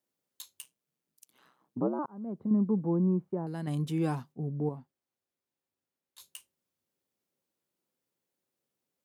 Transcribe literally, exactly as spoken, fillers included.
Bola Ahmed Tinubu bụ onye isi ala Naịjirịa ugbu a.